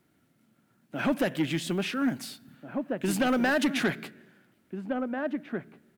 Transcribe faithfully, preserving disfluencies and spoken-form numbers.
I hope that gives you some assurance. I hope that because it's not a magic trick. Because it's not a magic trick.